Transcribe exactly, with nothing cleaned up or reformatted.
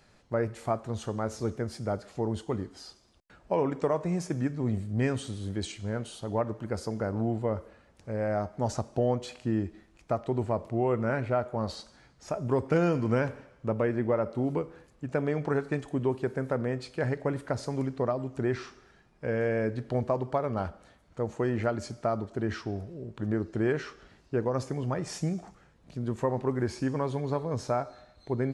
vai de fato transformar essas oitenta cidades que foram escolhidas. Olha, o litoral tem recebido imensos investimentos, agora a duplicação Garuva, é, a nossa ponte que está todo vapor, né, já com as, brotando, né, da Baía de Guaratuba, e também um projeto que a gente cuidou aqui atentamente, que é a requalificação do litoral do trecho é, de Pontal do Paraná. Então foi já licitado o trecho, o primeiro trecho, e agora nós temos mais cinco, que de forma progressiva nós vamos avançar, podendo